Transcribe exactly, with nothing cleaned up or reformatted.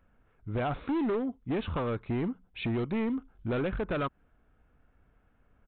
ואפילו יש חרקים שיודעים ללכת על